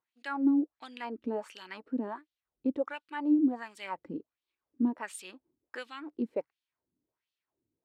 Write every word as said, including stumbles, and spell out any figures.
लकडाउनाव online class लानायफोरा एथ'ग्राब मानि मोजां जायाखै। माखासे गोबां इफेक्ट